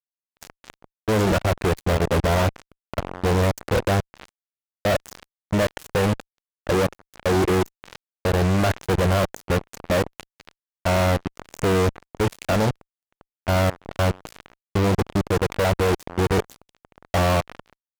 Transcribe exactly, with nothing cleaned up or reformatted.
really the happiest moment of my life. When I put that, but next thing I want to tell you is a massive announcement today um, for this channel, um, and all the people that collaborate with it are